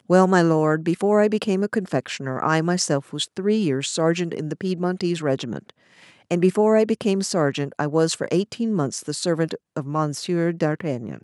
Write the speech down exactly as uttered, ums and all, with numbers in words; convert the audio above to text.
Well, my lord, before I became a confectioner, I myself was three years sergeant in the Piedmontese regiment, and before I became sergeant, I was for eighteen months the servant of Monsieur d'Artagnan.